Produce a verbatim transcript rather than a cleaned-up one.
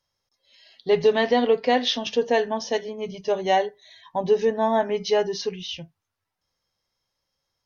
L'hebdomadaire local change totalement sa ligne éditoriale en devenant un média de solutions.